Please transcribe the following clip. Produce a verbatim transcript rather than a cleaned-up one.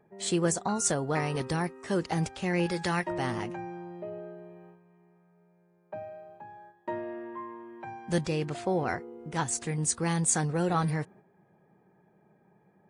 She was also wearing a dark coat and carried a dark bag. The day before, Gustern's grandson wrote on her